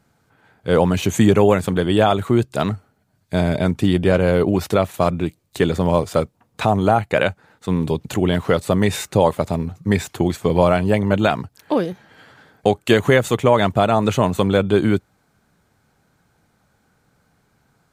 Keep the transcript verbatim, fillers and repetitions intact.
eh, om en tjugofyraåring som blev ihjälskjuten. Eh, en tidigare ostraffad kille som var så här, tandläkare som då troligen sköts av misstag för att han misstogs för att vara en gängmedlem. Oj. Och eh, chefsåklagaren Per Andersson som ledde ut